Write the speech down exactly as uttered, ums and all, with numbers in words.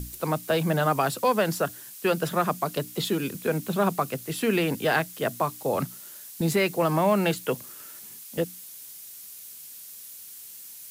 odottamatta ihminen avaisi ovensa, työntäisi rahapaketti, syli, työntäisi rahapaketti syliin ja äkkiä pakoon. Niin se ei kuulemma onnistu.